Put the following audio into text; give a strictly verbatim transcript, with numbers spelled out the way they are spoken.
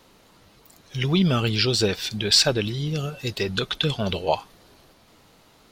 Louis-Marie Joseph de Sadeleer était docteur en droit.